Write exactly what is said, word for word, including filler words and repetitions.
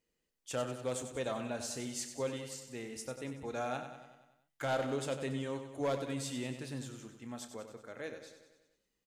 Charles lo ha superado en las seis qualis de esta temporada. Carlos ha tenido cuatro incidentes en sus últimas cuatro carreras.